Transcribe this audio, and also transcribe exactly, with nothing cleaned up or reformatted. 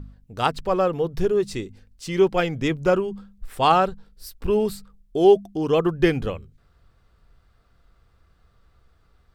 গাছপালার মধ্যে রয়েছে চির পাইন দেবদারু, ফার, স্প্রুস, ওক ও রডোডেনড্রন।